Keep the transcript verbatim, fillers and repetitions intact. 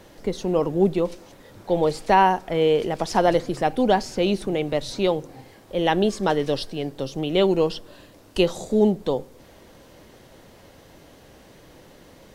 que es un orgullo. Como está eh, la pasada legislatura, se hizo una inversión en la misma de doscientos mil euros, que junto